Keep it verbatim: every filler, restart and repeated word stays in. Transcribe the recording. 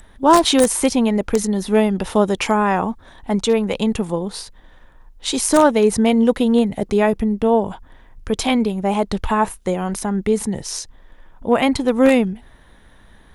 While she was sitting in the prisoner's room before the trial, and during the intervals, she saw these men looking in at the open door, pretending they had to pass there on some business, or enter the room